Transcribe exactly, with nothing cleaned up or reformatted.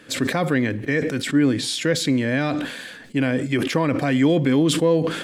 It's recovering a debt that's really stressing you out. You know, you're trying to pay your bills. Well,